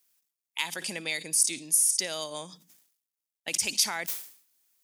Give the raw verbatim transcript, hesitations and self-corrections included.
African American students still like take charge